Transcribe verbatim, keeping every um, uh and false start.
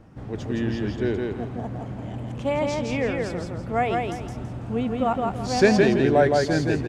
which we usually do. Cashiers are great. We've got Cindy, we like Cindy.